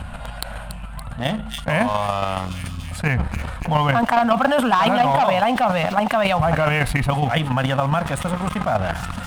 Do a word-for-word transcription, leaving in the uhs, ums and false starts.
Eh? Eh? O, um... Sí, molt bé. Encara no, però no és l'any, l'any no. que ve, l'any que ve, l'any que ve ja ho farà. L'any que ve, sí, segur. Ai, Maria del Mar, que estàs constipada?